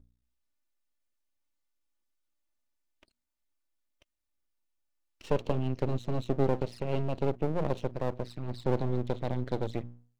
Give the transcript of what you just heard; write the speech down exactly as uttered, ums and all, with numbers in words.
Certamente, non sono sicuro che sia il metodo più veloce, però possiamo assolutamente fare anche così.